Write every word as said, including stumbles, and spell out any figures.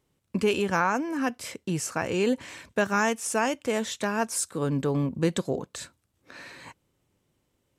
Der Iran hat Israel bereits seit der Staatsgründung bedroht.